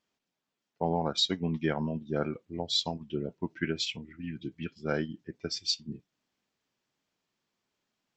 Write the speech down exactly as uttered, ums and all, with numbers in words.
Pendant la Seconde Guerre mondiale, l'ensemble de la population juive de Biržai est assassinée.